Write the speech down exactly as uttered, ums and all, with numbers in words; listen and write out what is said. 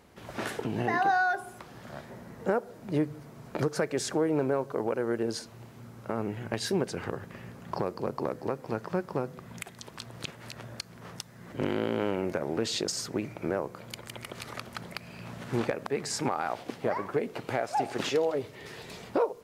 Fellows. Up. Oh, you. Looks like you're squirting the milk or whatever it is. Um, I assume it's a her. Glug, glug, glug, glug, glug, glug, glug. Mmm, delicious sweet milk. You got a big smile. You have a great capacity for joy.